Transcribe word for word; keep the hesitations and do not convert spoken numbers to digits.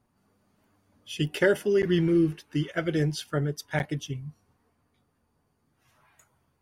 She carefully removed the evidence from its packaging.